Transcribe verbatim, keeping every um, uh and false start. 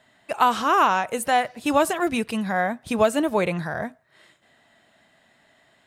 aha is that he wasn't rebuking her. He wasn't avoiding her.